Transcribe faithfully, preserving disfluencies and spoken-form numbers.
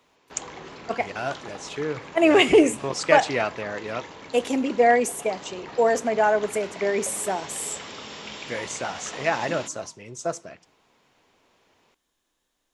Okay. Yeah, that's true. Anyways. A little sketchy out there, yep. It can be very sketchy, or as my daughter would say, it's very sus. Very sus. Yeah, I know what sus means. Suspect.